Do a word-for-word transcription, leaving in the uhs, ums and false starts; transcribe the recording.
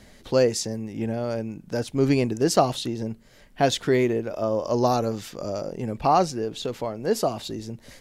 place. And, you know, and that's moving into this off season has created a, a lot of, uh, you know, positives so far in this off season